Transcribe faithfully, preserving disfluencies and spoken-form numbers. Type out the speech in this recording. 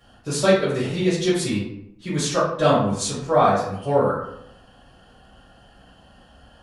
The sight of the hideous gypsy, he was struck dumb with surprise and horror.